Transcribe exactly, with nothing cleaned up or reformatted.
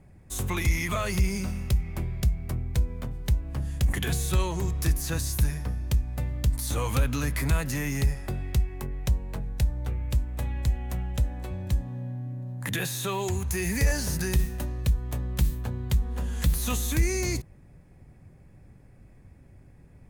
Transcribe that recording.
splývají. Kde jsou ty cesty, co vedly k naději? Kde jsou ty hvězdy, co svítí?